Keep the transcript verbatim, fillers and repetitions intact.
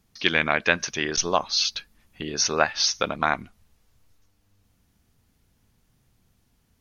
masculine identity is lost, he is less than a man.